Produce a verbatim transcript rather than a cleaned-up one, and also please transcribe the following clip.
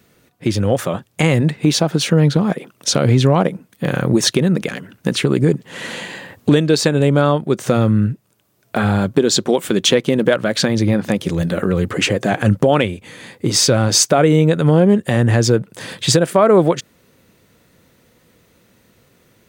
He's an author and he suffers from anxiety. So he's writing uh, with skin in the game. That's really good. Linda sent an email with um, a bit of support for the check-in about vaccines. Again, thank you, Linda. I really appreciate that. And Bonnie is uh, studying at the moment and has a, she sent a photo of what